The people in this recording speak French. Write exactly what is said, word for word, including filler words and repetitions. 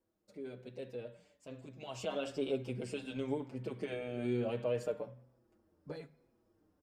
Parce que peut-être euh, ça me coûte moins cher d'acheter quelque chose de nouveau plutôt que euh, réparer ça, quoi. Bah,